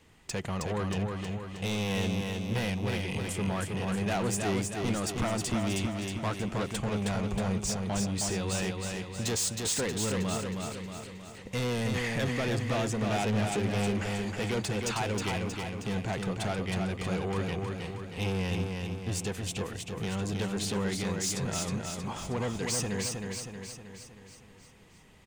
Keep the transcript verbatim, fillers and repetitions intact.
take on take Oregon. On Oregon, and, and man, what a game for Markkanen. I mean, that was the, you know, it's Prime T V. Markkanen put up twenty-nine points on U C L A. Just, just straight lit him up. And everybody's buzzing about him after the game. They go to the title game, you know, Pac twelve title game. They play Oregon, and it's a different story. You know, it's a different story against um, whatever their center is.